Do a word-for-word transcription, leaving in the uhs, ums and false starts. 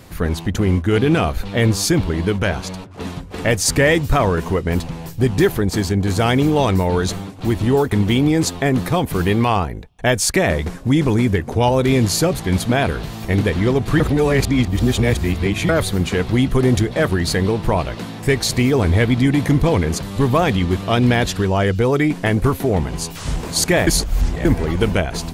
difference between good enough and simply the best. At Skag Power Equipment, the difference is in designing lawnmowers with your convenience and comfort in mind. At Skag, we believe that quality and substance matter, and that you'll appreciate the craftsmanship we put into every single product. Thick steel and heavy-duty components provide you with unmatched reliability and performance. Skag is simply the best.